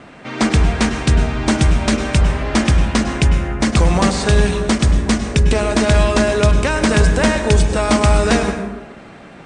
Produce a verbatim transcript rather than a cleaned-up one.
¿Cómo hacer que ahora te